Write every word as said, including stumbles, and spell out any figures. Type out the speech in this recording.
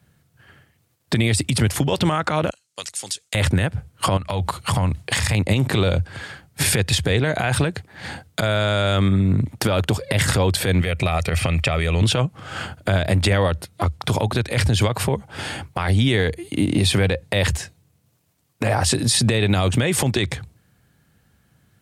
ten eerste iets met voetbal te maken hadden. Want ik vond ze echt nep. Gewoon ook gewoon geen enkele vette speler eigenlijk. Um, terwijl ik toch echt groot fan werd later van Xabi Alonso. Uh, en Gerrard had ik toch ook altijd echt een zwak voor. Maar hier, ze werden echt... Nou ja, ze, ze deden nauwelijks mee, vond ik.